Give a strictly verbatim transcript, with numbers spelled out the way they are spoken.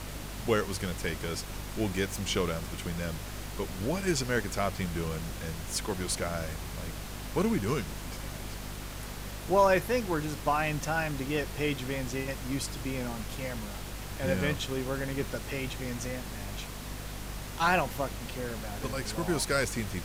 where it was going to take us. We'll get some showdowns between them. But what is American Top Team doing and Scorpio Sky? Like, what are we doing with these guys? Well, I think we're just buying time to get Paige Van Zant used to being on camera. And yeah. eventually we're going to get the Paige Van Zant match. I don't fucking care about it. But like Scorpio Sky's T N T